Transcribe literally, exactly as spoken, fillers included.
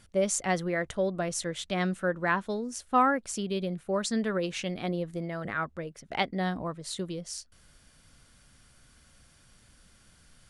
This, as we are told by Sir Stamford Raffles, far exceeded in force and duration any of the known outbreaks of Etna or Vesuvius.